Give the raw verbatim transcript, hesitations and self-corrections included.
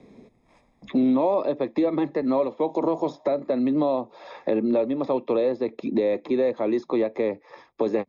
No, efectivamente no. Los focos rojos están en el mismo, en las mismas autoridades de aquí, de aquí de Jalisco, ya que pues